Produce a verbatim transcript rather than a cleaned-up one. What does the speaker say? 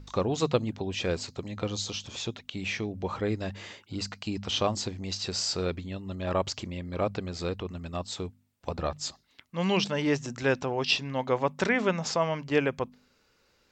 Каруза там не получается, то мне кажется, что все-таки еще у Бахрейна есть какие-то шансы вместе с Объединенными Арабскими Эмиратами за эту номинацию подраться. Ну, нужно ездить для этого очень много в отрывы на самом деле,